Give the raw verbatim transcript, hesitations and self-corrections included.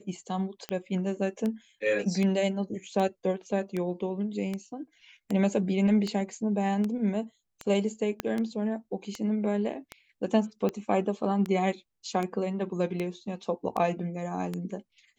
İstanbul trafiğinde zaten Evet. günde en az üç saat dört saat yolda olunca insan hani mesela birinin bir şarkısını beğendim mi playlist'e ekliyorum, sonra o kişinin böyle zaten Spotify'da falan diğer şarkılarını da bulabiliyorsun ya toplu albümleri halinde.